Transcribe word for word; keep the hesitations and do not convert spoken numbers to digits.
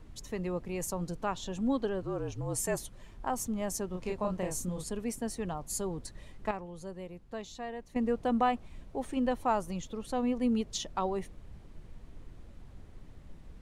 Defendeu a criação de taxas moderadoras no acesso, à semelhança do que acontece no Serviço Nacional de Saúde. Carlos Adérito Teixeira defendeu também o fim da fase de instrução e limites ao